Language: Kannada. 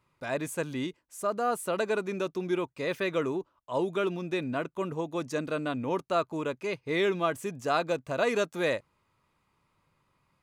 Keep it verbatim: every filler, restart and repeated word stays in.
ಪ್ಯಾರಿಸ್ಸಲ್ಲಿ ಸದಾ ಸಡಗರದಿಂದ ತುಂಬಿರೋ ಕೆಫೆಗಳು ಅವ್ಗಳ್ ಮುಂದೆ ನಡ್ಕೊಂಡ್ ಹೋಗೋ ಜನ್ರನ್ನ ನೋಡ್ತಾ ಕೂರಕ್ಕೆ ಹೇಳ್ಮಾಡ್ಸಿದ್ ಜಾಗದ್ ಥರ ಇರತ್ವೆ.